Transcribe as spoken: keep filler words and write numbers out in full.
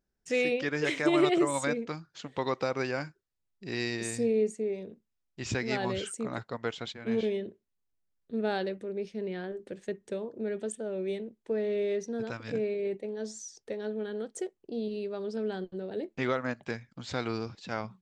Si Sí, quieres, ya quedamos en otro sí, momento. Es un poco tarde ya. Y, sí, sí. y Vale, seguimos con sí, las muy conversaciones. bien. Vale, por mí genial, perfecto. Me lo he pasado bien. Pues Yo nada, también. que tengas, tengas buena noche y vamos hablando, ¿vale? Igualmente, un saludo. Chao.